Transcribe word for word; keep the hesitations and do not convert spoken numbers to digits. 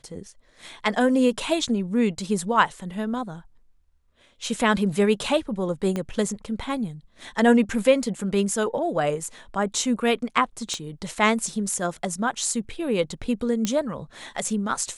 and only occasionally rude to his wife and her mother. She found him very capable of being a pleasant companion, and only prevented from being so always by too great an aptitude to fancy himself as much superior to people in general as he must